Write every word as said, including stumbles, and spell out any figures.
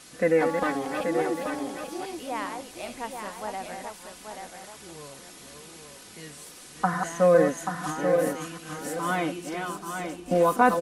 It is funny. It is funny. Yeah, it's impressive. Whatever. Whatever. Is あ、そうです。そうです。はい。はい。もう分かっ